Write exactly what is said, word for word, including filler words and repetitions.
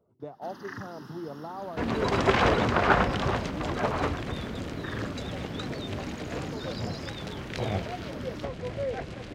that oftentimes we allow our